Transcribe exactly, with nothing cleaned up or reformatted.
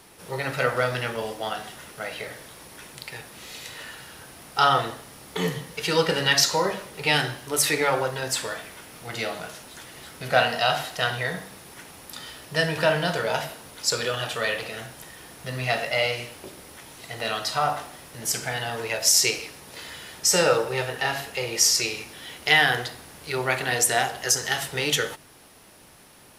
we're going to put a Roman numeral one right here. Okay. Um, if you look at the next chord, again, let's figure out what notes we're, we're dealing with. We've got an F down here. Then we've got another F, so we don't have to write it again. Then we have A, and then on top, in the soprano, we have C. So we have an F, A, C, and you'll recognize that as an F major.